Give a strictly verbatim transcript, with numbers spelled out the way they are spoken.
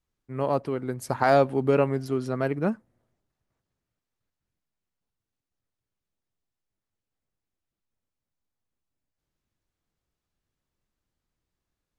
النقط والانسحاب وبيراميدز والزمالك ده.